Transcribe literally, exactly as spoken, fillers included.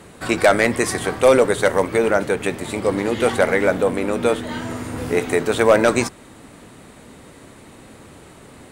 Lógicamente, todo lo que se rompió durante ochenta y cinco minutos se arregla en dos minutos. Este, entonces, bueno, no quise...